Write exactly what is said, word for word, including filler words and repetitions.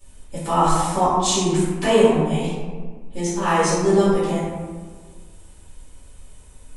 If our fortune fail me, his eyes lit up again.